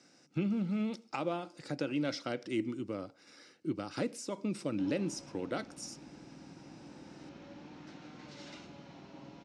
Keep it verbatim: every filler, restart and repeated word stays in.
Aber Katharina schreibt eben über, über Heizsocken von Lens Products.